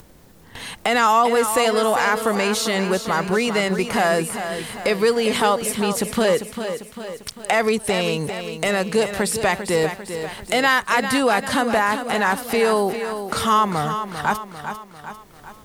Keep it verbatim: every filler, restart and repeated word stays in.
And I always and I say always a little say affirmation, affirmation with my breathing, because, because it really it helps really me to put, to put, put everything in a good perspective. perspective. And I, I do. I come back and I feel calmer. I,